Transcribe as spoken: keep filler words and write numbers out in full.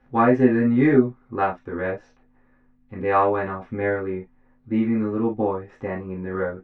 "Wiser than you," laughed the rest, and they all went off merrily, leaving the little boy standing in the road.